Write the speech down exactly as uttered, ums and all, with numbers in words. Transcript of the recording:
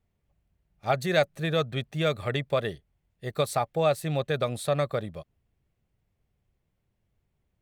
ଆଜି ରାତ୍ରିର ଦ୍ୱିତୀୟ ଘଡ଼ି ପରେ ଏକ ସାପ ଆସି ମୋତେ ଦଂଶନ କରିବ ।